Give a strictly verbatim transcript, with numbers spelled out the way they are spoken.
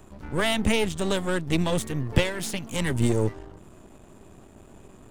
Rampage delivered the most embarrassing interview